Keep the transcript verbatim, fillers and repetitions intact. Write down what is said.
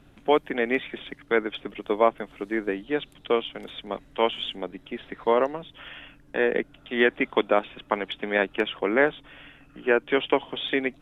πω την ενίσχυση της εκπαίδευσης στην πρωτοβάθμια φροντίδα υγείας που τόσο είναι σημα... τόσο σημαντική στη χώρα μας ε, και γιατί κοντά στις πανεπιστημιακές σχολές, γιατί ο στόχος είναι